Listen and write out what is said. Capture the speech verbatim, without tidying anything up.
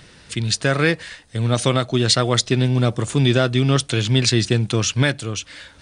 Finisterre, en una zona cuyas aguas tienen una profundidad de unos tres mil seiscientos metros.